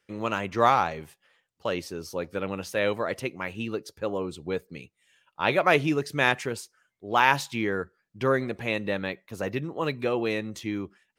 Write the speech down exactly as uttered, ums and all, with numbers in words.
when I drive places like that I'm going to stay over, I take my Helix pillows with me. I got my Helix mattress last year during the pandemic because I didn't want to go into